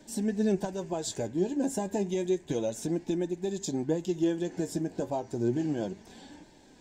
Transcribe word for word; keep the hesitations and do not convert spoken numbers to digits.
Simidinin tadı başka. Diyorum ya, zaten gevrek diyorlar. Simit demedikleri için belki gevrekle simit de farklıdır, bilmiyorum.